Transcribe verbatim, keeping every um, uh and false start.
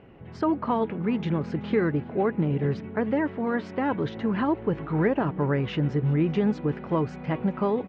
So-called regional security coordinators are therefore established to help with grid operations in regions with close technical